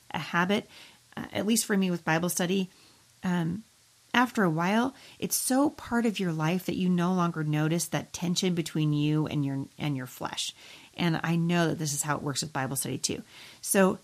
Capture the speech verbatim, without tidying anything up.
a habit, uh, at least for me with Bible study, um, after a while, it's so part of your life that you no longer notice that tension between you and your and your flesh. And I know that this is how it works with Bible study too. So